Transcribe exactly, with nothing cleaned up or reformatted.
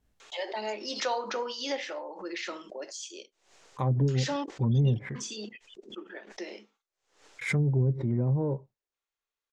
觉得大概一周周一的时候会升国旗。啊，对，升我们也是。是不是？对，升国旗，然后